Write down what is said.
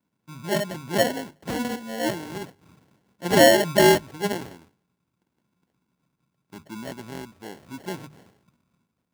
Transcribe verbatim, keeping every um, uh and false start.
If you never heard that, he says